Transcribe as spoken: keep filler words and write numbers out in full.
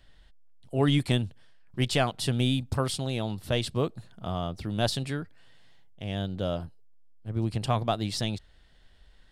Or you can reach out to me personally on Facebook uh, through Messenger, and uh, maybe we can talk about these things.